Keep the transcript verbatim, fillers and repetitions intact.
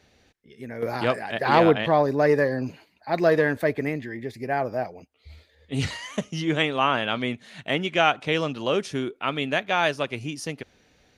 You know, I, yep. I, I yeah, would probably lay there and I'd lay there and fake an injury just to get out of that one. You ain't lying. I mean, and you got Kalen DeLoach, who, I mean, that guy is like a heat sink.